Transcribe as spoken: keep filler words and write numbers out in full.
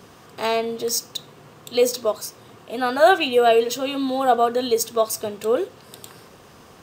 and just list box. In another video I will show you more about the list box control.